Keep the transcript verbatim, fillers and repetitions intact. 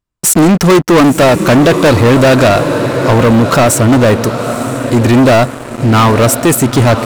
ನಿಂತು ಹೋಯ್ತು ಅಂತ ಕಂಡಕ್ಟರ್ ಹೇಳಿದಾಗ ಅವರ ಮುಖ ಸಣ್ಣದಾಯಿತು. ಇದರಿಂದ ನಾವು ರಸ್ತೆ ಸಿಕ್ಕಿ ಹಾಕಿ